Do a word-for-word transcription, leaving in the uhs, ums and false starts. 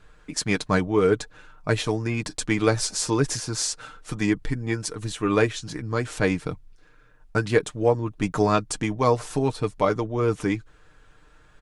Takes me at my word, I shall need to be less solicitous for the opinions of his relations in my favour, and yet one would be glad to be well thought of by the worthy.